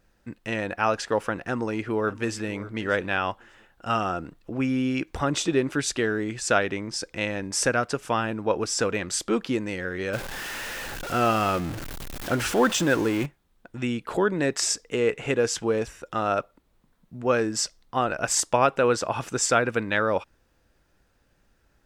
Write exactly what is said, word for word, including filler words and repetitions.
and Alex's girlfriend Emily, who are visiting me right now, um, we punched it in for scary sightings and set out to find what was so damn spooky in the area. Um, unfortunately, the coordinates it hit us with uh, was on a spot that was off the side of a narrow